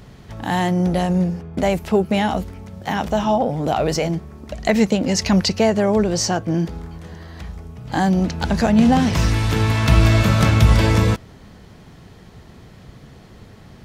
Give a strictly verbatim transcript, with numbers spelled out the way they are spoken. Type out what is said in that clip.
and um, they've pulled me out of, out of the hole that I was in. Everything has come together all of a sudden, and I've got a new life.